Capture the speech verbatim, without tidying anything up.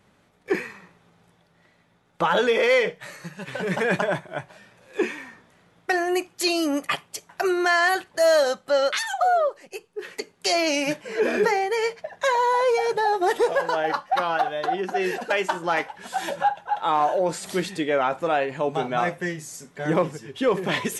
빨리. 빨리 찡 아치 말도 아우 이때게 베네 아야다마. Oh my god, man! His, his face is like uh, all squished together. I thought I'd help my, him out. My face, your, your face.